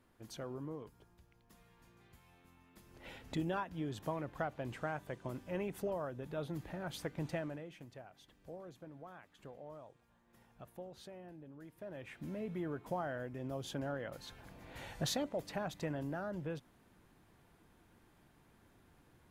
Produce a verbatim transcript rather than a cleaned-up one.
are removed. Do not use Bonaprep and Traffic on any floor that doesn't pass the contamination test or has been waxed or oiled. A full sand and refinish may be required in those scenarios. A sample test in a non-visitor